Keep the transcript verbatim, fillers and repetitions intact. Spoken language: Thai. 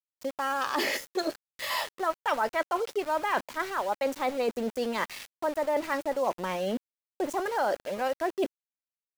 ชื่อต้า แล้วแต่ว่าแกต้องคิดว่าแบบถ้าหากว่าเป็นชายทะเลจริงๆอ่ะคนจะเดินทางสะดวกไหมคือช่างมันเถอะก็ก็คิด